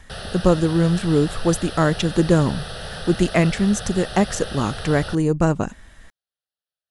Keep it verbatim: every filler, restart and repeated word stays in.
Above the room's roof was the arch of the dome, with the entrance to the exit lock directly above it.